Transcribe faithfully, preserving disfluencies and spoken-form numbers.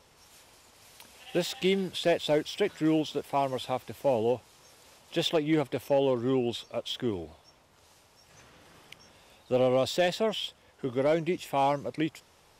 This scheme sets out strict rules that farmers have to follow, just like you have to follow rules at school. There are assessors who go around each farm at least